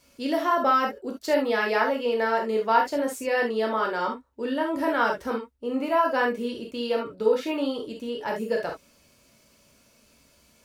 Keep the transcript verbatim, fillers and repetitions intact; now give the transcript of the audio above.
इलाहाबाद् उच्चन्यायालयेन निर्वाचनस्य नियमानाम् उल्लङ्घनार्थम् इन्दिरागान्धी इतीयं दोषिणी इति अधिगतम्।